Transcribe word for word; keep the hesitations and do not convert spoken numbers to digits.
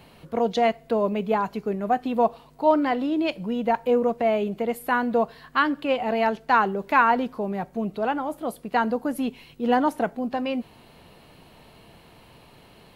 Progetto mediatico innovativo con linee guida europee, interessando anche realtà locali come appunto la nostra, ospitando così il nostro appuntamento